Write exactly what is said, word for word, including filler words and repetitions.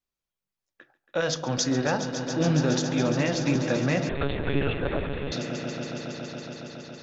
És considerat un dels pioners d'Internet.